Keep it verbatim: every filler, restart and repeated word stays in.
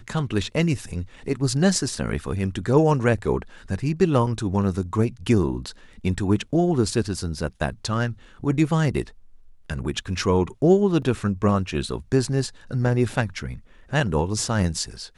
accomplish anything, it was necessary for him to go on record that he belonged to one of the great guilds into which all the citizens at that time were divided, and which controlled all the different branches of business and manufacturing and all the sciences.